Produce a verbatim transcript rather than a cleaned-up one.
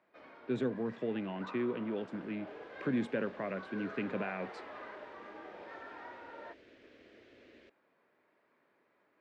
those are worth holding on to, and you ultimately produce better products when you think about